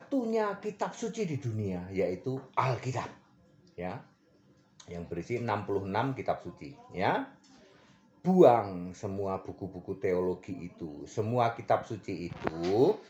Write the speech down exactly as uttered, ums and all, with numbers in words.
satunya kitab suci di dunia, yaitu Alkitab, ya, yang berisi enam puluh enam kitab suci, ya. Buang semua buku-buku teologi itu, semua kitab suci itu